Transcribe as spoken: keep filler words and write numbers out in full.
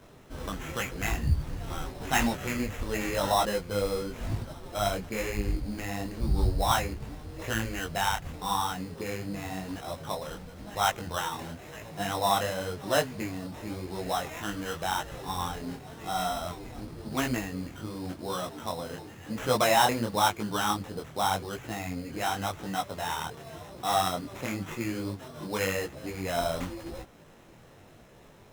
like, men. Simultaneously, a lot of those uh, gay men who were white turning their backs on gay men of color, black and brown, and a lot of lesbians who were white turning their backs on uh, women who were of color. And so by adding the black and brown to the flag, we're saying, yeah, enough's enough of that. Um, same too with the... Uh,